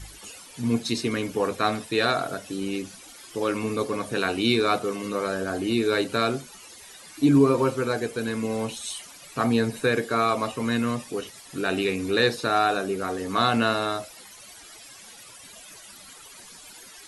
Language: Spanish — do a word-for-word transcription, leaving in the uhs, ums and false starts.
muchísima importancia. Aquí todo el mundo conoce la liga, todo el mundo habla de la liga y tal. Y luego es verdad que tenemos también cerca, más o menos, pues la liga inglesa, la liga alemana.